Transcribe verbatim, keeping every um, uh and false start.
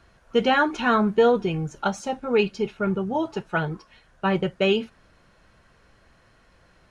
The downtown buildings are separated from the waterfront by the Bayfront.